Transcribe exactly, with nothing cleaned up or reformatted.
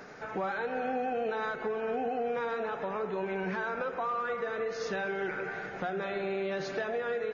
وأنا كنا نقعد منها مقاعد للسمع فمن يستمع